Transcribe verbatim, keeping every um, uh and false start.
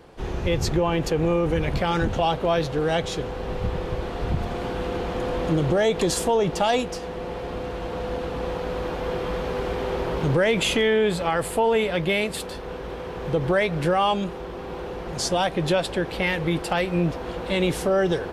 it's going to move in a counterclockwise direction. When the brake is fully tight, the brake shoes are fully against the brake drum. The slack adjuster can't be tightened any further.